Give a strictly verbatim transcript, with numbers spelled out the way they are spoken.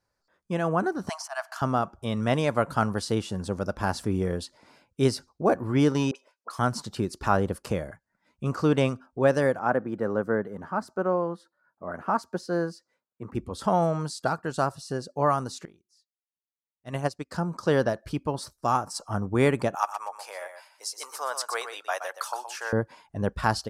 You know, one of the things that have come up in many of our conversations over the past few years is what really constitutes palliative care, including whether it ought to be delivered in hospitals or in hospices, in people's homes, doctors' offices, or on the streets. And it has become clear that people's thoughts on where to get optimal care is influenced greatly by their culture and their past